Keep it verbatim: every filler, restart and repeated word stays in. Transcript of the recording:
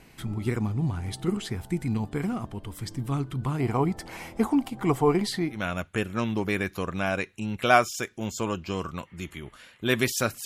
του Γερμανού μαέστρου σε αυτή την όπερα από το φεστιβάλ του Bayreuth έχουν κυκλοφορήσει per non dover tornare in classe un solo giorno di più. Le vessazioni